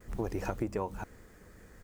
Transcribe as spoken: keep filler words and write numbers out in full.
สวัสดีครับพี่โจ๊กครับ